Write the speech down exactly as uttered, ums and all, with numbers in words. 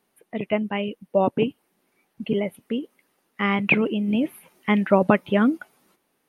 written by Bobby Gillespie, Andrew Innes, and Robert Young.